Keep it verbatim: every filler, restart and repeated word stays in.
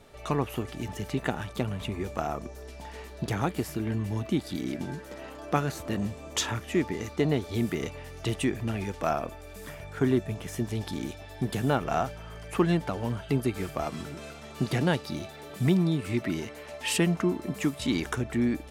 걸럽 속에 인제티가 양능지 유바 야하게 쓰는 모디기 바가스된 착주비 때내 임베 대주 나유바 필리핀기 신진기 야나라 솔린다왕 링제유바 야나기 미니 유비深度 죽지 거두